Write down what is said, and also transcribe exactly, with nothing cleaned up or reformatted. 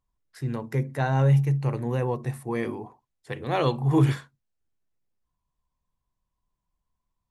sino que cada vez que estornude bote fuego. Sería una locura.